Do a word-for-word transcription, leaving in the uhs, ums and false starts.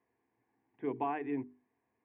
to abide in